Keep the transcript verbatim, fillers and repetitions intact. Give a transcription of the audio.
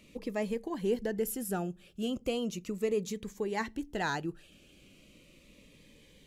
o que vai recorrer da decisão e entende que o veredito foi arbitrário.